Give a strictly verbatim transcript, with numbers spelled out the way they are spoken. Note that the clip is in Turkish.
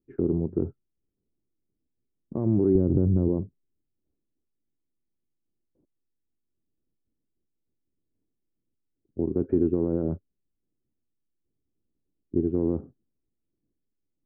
Şurmutu. Hamburgerden devam. Burada pirzola ya. Pirzola.